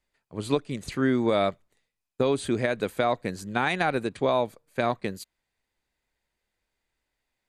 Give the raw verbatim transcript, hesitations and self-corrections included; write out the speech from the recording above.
I was looking through uh, those who had the Falcons. Nine out of the twelve Falcons